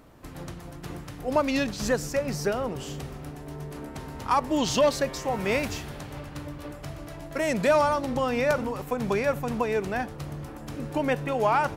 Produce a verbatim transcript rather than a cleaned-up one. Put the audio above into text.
Uma menina de dezesseis anos abusou sexualmente, prendeu ela no banheiro, no, foi no banheiro, foi no banheiro, né? E cometeu o ato.